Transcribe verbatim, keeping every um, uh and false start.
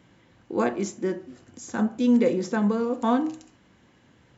what is the something that you stumble on